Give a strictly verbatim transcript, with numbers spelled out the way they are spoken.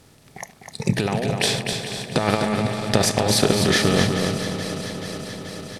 Glaubt daran, das Außerirdische